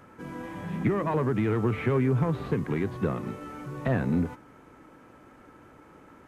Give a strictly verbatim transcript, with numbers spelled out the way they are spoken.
Your Oliver dealer will show you how simply it's done and